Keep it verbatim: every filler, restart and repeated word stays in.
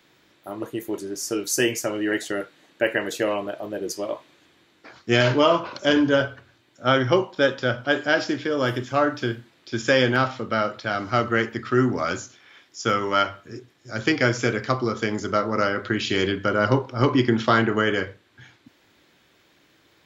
I'm looking forward to sort of seeing some of your extra background material on that, on that as well. Yeah, well, and uh, I hope that uh, I actually feel like it's hard to, to say enough about um, how great the crew was. So uh, I think I've said a couple of things about what I appreciated, but I hope I hope you can find a way to